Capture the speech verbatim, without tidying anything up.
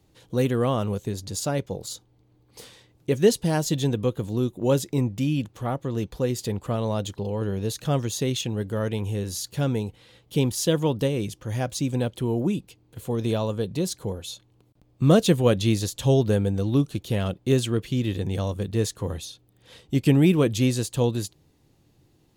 later on with his disciples. If this passage in the book of Luke was indeed properly placed in chronological order, this conversation regarding his coming came several days, perhaps even up to a week, before the Olivet Discourse. Much of what Jesus told them in the Luke account is repeated in the Olivet Discourse. You can read what Jesus told his